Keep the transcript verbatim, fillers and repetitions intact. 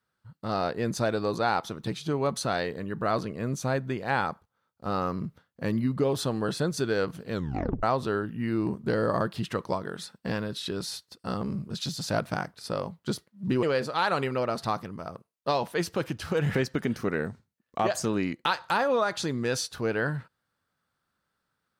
uh, inside of those apps. If it takes you to a website and you're browsing inside the app, um, and you go somewhere sensitive in the browser, you there are keystroke loggers, and it's just um, it's just a sad fact. So just be. Anyways, I don't even know what I was talking about. Oh, Facebook and Twitter. Facebook and Twitter, obsolete. Yeah, I I will actually miss Twitter.